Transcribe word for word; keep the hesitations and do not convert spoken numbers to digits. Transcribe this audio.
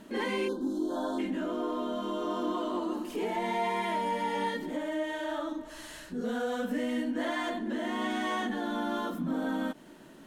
Make love, no, can't help loving that man of mine.